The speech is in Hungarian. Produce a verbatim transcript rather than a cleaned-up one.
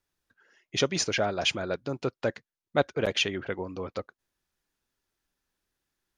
És a biztos állás mellett döntöttek, mert öregségükre gondoltak.